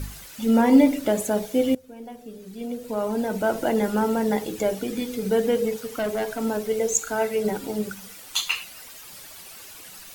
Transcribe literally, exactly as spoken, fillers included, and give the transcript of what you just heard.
Jumanne tutasafiri kwenda kijijini kuwaona baba na mama na itabidi tubebe vitu kadhaa kama vile sukari na unga.